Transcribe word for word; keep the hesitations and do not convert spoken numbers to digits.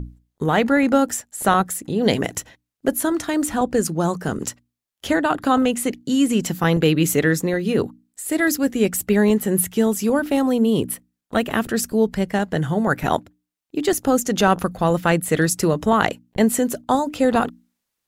Library books, socks, you name it. But sometimes help is welcomed. Care dot com makes it easy to find babysitters near you. Sitters with the experience and skills your family needs, like after-school pickup and homework help. You just post a job for qualified sitters to apply. And since all Care dot com